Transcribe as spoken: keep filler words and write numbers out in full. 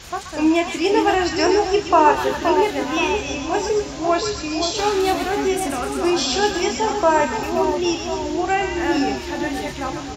У меня три новорожденных гепарда, три медведя, восемь кошек, еще у меня вроде еще две собаки, улитки, муравьи.